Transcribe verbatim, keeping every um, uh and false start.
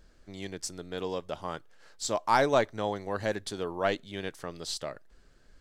units in the middle of the hunt. So I like knowing we're headed to the right unit from the start.